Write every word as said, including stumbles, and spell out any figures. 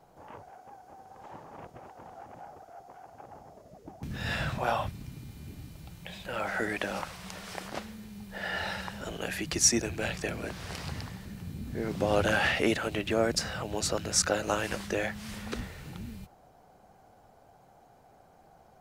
Well, I heard, uh, I don't know if you could see them back there, but we were about uh, eight hundred yards, almost on the skyline up there.